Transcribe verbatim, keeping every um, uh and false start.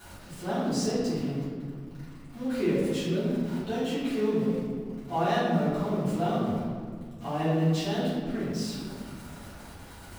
The flounder said to him, "Look here, fisherman, don't you kill me. I am no common flounder. I am an enchanted prince."